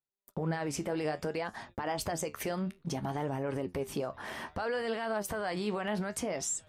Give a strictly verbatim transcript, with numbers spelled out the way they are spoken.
una visita obligatoria para esta sección llamada El Valor del Pecio. Pablo Delgado ha estado allí. Buenas noches.